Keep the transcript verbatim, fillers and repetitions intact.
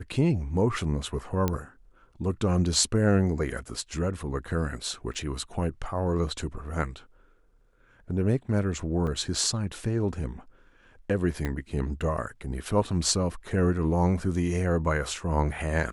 The king, motionless with horror, looked on despairingly at this dreadful occurrence, which he was quite powerless to prevent. And to make matters worse, his sight failed him. Everything became dark, and he felt himself carried along through the air by a strong hand.